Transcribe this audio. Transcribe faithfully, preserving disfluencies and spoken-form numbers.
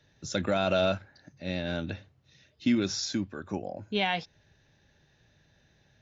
Sagrada, and he was super cool. Yeah.